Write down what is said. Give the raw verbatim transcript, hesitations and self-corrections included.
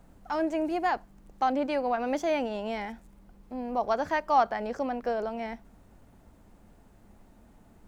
เอาจริงๆพี่แบบตอนที่ดีลกันไว้มันไม่ใช่อย่างนี้ไงบอกว่าจะแค่กอดแต่อันนี้คือมันเกินแล้วไง